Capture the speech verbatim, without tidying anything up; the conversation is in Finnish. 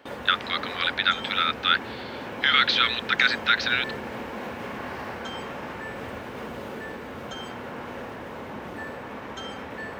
jatkoaikamaali pitänyt hylätä tai hyväksyä, mutta käsittääkseni nyt